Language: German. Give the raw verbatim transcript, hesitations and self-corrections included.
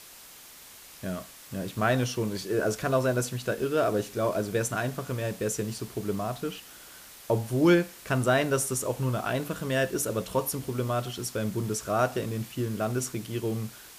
Ja, ja, ich meine schon. Ich, also es kann auch sein, dass ich mich da irre, aber ich glaube, also wäre es eine einfache Mehrheit, wäre es ja nicht so problematisch. Obwohl, kann sein, dass das auch nur eine einfache Mehrheit ist, aber trotzdem problematisch ist, weil im Bundesrat ja in den vielen Landesregierungen